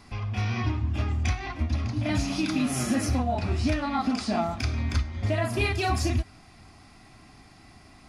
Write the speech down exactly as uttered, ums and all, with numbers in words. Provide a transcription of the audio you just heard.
Teraz hipis zespołowy, Zielona Dusza. Teraz wielki okrzyk.